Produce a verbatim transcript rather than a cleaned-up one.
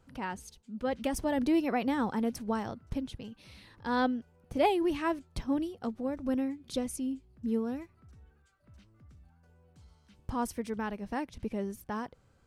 podcast, but guess what? I'm doing it right now, and it's wild. Pinch me. Um, today we have Tony Award winner Jessie Mueller. Pause for dramatic effect, because that